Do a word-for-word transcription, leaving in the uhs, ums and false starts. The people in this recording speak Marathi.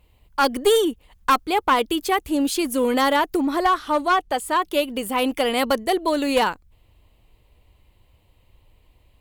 अगदी! आपल्या पार्टीच्या थीमशी जुळणारा तुम्हाला हवा तसा केक डिझाईन करण्याबद्दल बोलूया.